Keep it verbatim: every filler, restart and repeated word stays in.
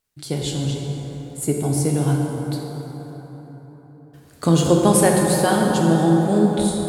qui a changé, ses pensées le racontent. Quand je repense à tout ça, je me rends compte